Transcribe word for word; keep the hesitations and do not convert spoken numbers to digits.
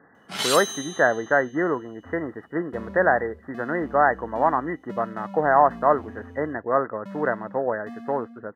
Kui ostsid ise või said jõulukingiks senisest vingema teleri, siis on õige aeg oma vana müüki panna kohe aasta alguses, enne kui algavad suuremad hooajalised soodustused.